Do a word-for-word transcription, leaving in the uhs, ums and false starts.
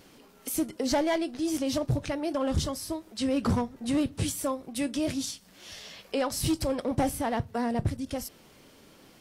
J'allais à l'église, les gens proclamaient dans leurs chansons « Dieu est grand, Dieu est puissant, Dieu guérit ». Et ensuite, on, on passait à la, à la prédication.